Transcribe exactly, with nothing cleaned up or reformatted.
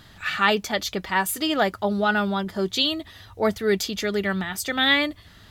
high touch capacity, like a one-on-one coaching or through a teacher leader mastermind,